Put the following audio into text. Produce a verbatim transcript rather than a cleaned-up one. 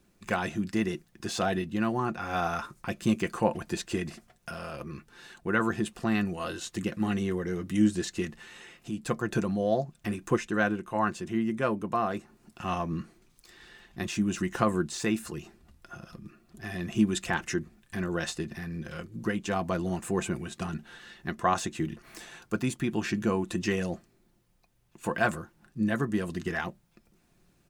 guy who did it decided, you know what, uh, I can't get caught with this kid. Um, whatever his plan was to get money or to abuse this kid, he took her to the mall and he pushed her out of the car and said, here you go, goodbye. Um, and she was recovered safely. Um, and he was captured and arrested, and a great job by law enforcement was done and prosecuted. But these people should go to jail forever, never be able to get out.